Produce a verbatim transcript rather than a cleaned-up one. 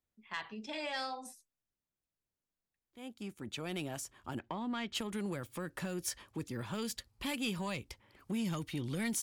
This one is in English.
Happy tales. Thank you for joining us on All My Children Wear Fur Coats with your host, Peggy Hoyt. We hope you learned